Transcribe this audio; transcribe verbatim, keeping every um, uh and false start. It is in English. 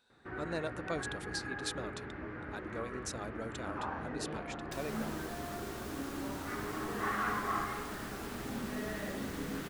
And then at the post office he dismounted, and going inside wrote out and dispatched a telegram.